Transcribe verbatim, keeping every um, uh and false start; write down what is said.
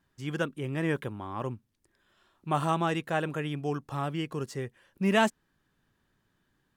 ജീവിതം എങ്ങനെയൊക്കെ മാറും? മഹാമാരിക്കാലം കഴിയുമ്പോൾ ഭാവിയെക്കുറിച്ച് നിരാശ